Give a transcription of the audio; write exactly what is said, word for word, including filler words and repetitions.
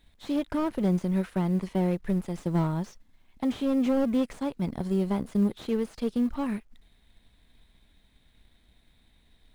She had confidence in her friend the Fairy Princess of Oz, and she enjoyed the excitement of the events in which she was taking part.